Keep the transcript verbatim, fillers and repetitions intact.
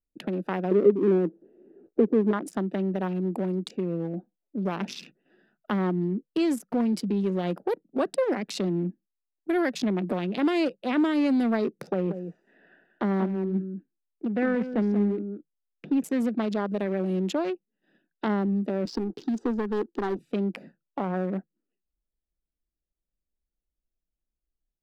twenty-five. I, you know, this is not something that I'm going to rush. Um, is going to be like, what, what direction, what direction am I going? Am I, am I in the right place? Um, there are some pieces of my job that I really enjoy. Um, there are some pieces of it that I think are